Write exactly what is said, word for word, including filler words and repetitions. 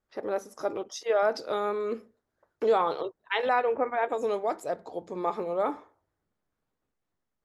Ich habe mir das jetzt gerade notiert. Ähm, ja, und Einladung können wir einfach so eine WhatsApp-Gruppe machen, oder?